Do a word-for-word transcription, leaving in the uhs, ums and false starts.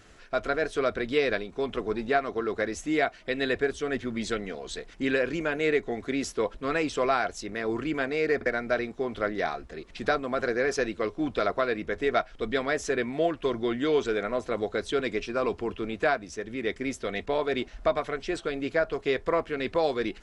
attraverso la preghiera, l'incontro quotidiano con l'Eucaristia e nelle persone più bisognose. Il rimanere con Cristo non è isolarsi, ma è un rimanere per andare incontro agli altri. Citando Madre Teresa di Calcutta, la quale ripeteva: dobbiamo essere molto orgogliose della nostra vocazione che ci dà l'opportunità di servire Cristo nei poveri, Papa Francesco ha indicato che è proprio nei poveri